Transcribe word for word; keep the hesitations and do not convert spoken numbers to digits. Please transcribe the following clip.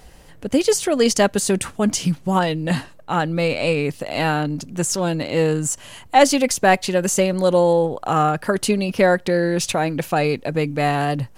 But they just released episode twenty-one on May eighth, and this one is, as you'd expect, you know, the same little uh, cartoony characters trying to fight a big bad.